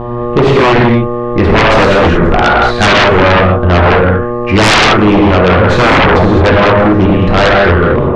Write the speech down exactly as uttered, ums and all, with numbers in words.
History is one such measure of facts, algebra another, geography another, and so on, as we have gone through the entire curriculum.